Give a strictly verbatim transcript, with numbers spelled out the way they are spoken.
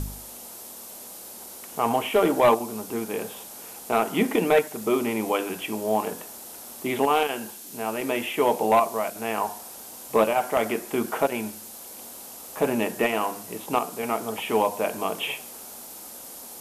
I'm going to show you why we're going to do this. Now, you can make the boot any way that you want it. These lines, now they may show up a lot right now, but after I get through cutting cutting it down, it's not they're not going to show up that much.